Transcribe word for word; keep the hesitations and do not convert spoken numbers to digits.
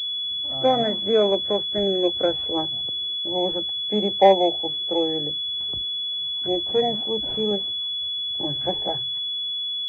Что она сделала, просто мимо прошла. Вы уже переполох устроили. Ничего не случилось. Ой, краса.